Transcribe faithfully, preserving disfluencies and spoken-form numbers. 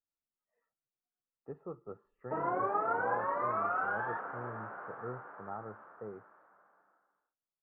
This was the strangest of all things that ever came to Earth from outer space.